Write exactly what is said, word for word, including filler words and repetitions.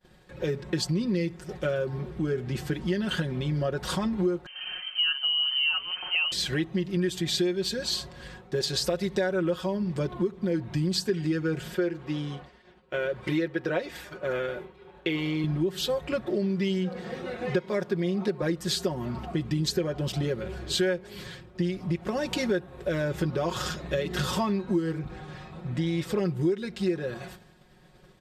Dit is nie net um, oor die vereniging nie, maar dit gaan ook Red Meat Industry Services. Dis 'n statutêre liggaam wat ook nou dienste lewer vir die uh, breër bedryf uh, en hoofsaaklik om die departemente by te staan met dienste wat ons lewer. So die die praatjie wat uh, vandag uh, het gegaan oor die verantwoordelikhede